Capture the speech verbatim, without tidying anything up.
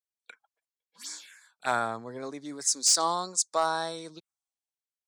Um, we're going to leave you with some songs by